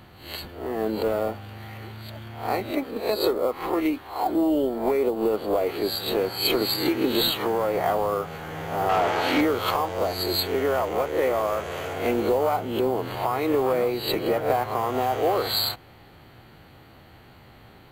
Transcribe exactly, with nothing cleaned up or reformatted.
And uh, I think that that's a, a pretty cool way to live life, is to sort of seek and destroy our uh, fear complexes, figure out what they are, and go out and do them. Find a way to get back on that horse.